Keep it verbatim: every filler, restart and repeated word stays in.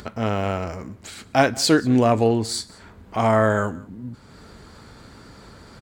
uh, at certain levels are